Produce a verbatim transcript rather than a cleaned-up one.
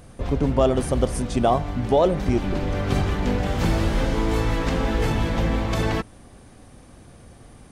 కుటుంబాలను సందర్శించిన వాలంటీర్లు.